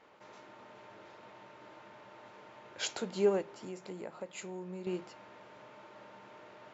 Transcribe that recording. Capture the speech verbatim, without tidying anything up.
что делать если я хочу умереть